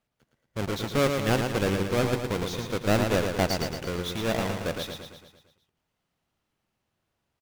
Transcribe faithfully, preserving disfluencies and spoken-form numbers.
El resultado final fue la virtual despoblación total de Abjasia, reducida a un tercio.